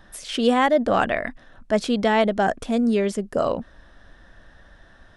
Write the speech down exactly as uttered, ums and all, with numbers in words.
She had a daughter, but she died about ten years ago.